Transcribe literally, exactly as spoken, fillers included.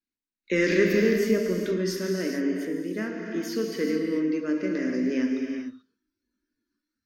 Erreferentzia puntu bezala erabiltzen dira izotz eremu handi baten erdian.